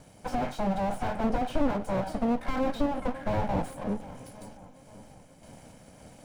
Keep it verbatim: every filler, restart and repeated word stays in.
changes have been detrimental to the ecology of the Caribbean Sea.